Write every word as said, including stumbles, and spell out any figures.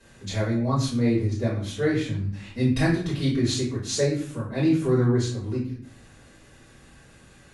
which, having once made his demonstration, intended to keep his secret safe from any further risk of leakage.